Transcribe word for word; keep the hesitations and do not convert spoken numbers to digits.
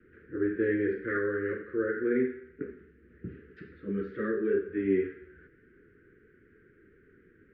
Everything is powering up correctly. So I'm going to start with the